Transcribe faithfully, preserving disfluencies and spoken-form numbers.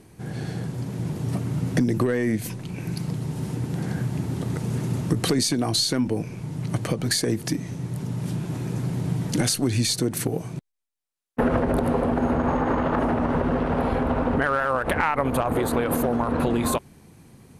in the grave, replacing our symbol of public safety. That's what he stood for. Mayor Eric Adams, obviously a former police officer.